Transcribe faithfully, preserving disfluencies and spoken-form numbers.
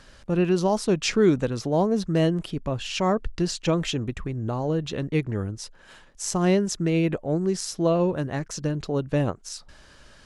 But it is also true that as long as men keep a sharp disjunction between knowledge and ignorance, science made only slow and accidental advance.